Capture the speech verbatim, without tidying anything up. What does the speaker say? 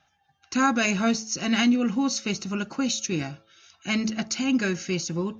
Tarbes hosts an annual horse festival, Equestria, and a tango festival,